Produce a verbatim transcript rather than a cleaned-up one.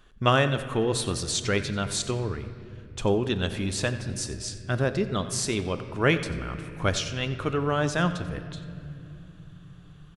Mine, of course, was a straight enough story, told in a few sentences, and I did not see what great amount of questioning could arise out of it.